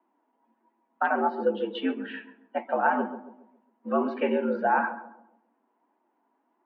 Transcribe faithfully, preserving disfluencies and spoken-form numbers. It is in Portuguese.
Para nossos objetivos, é claro, vamos querer usar